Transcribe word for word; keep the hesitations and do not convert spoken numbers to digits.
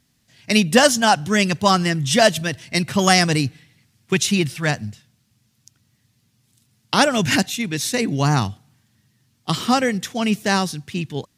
And he does not bring upon them judgment and calamity, which he had threatened. I don't know about you, but say, wow. one hundred twenty thousand people